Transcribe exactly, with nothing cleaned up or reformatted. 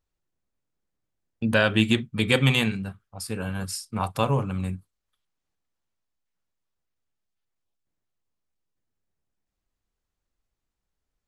ده بيجيب بيجيب منين ده عصير اناناس، من عطار ولا منين؟